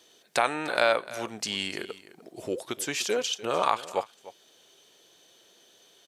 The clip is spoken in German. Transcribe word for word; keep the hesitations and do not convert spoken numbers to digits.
Dann äh, wurden die hochgezüchtet, ne, acht Wochen